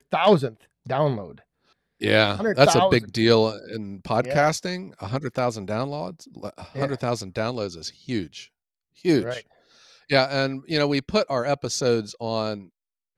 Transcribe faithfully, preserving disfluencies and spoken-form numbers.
thousandth download. Yeah, that's a big deal in podcasting. A hundred thousand downloads, a hundred thousand downloads is huge, huge. Right. Yeah, and you know we put our episodes on